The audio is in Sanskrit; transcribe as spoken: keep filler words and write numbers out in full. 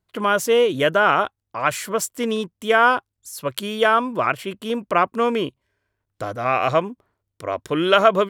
मार्च् मासे यदा आश्वस्तिनीत्या स्वकीयां वार्षिकीं प्राप्नोमि तदा अहं प्रफुल्लः भवामि।